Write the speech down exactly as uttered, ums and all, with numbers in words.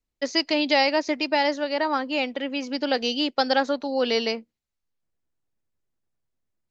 जैसे कहीं जाएगा सिटी पैलेस वगैरह, वहां की एंट्री फीस भी तो लगेगी, पंद्रह सौ तू वो ले ले।